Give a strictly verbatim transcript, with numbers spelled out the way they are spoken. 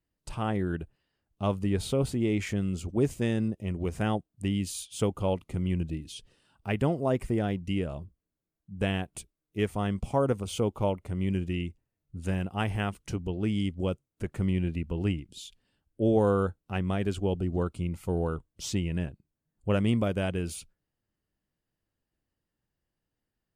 tired of the associations within and without these so-called communities. I don't like the idea that if I'm part of a so-called community, then I have to believe what the community believes, or I might as well be working for C N N. What I mean by that is